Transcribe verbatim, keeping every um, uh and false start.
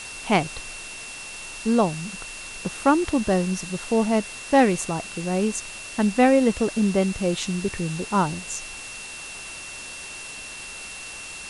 Head. Long. The frontal bones of the forehead very slightly raised, and very little indentation between the eyes.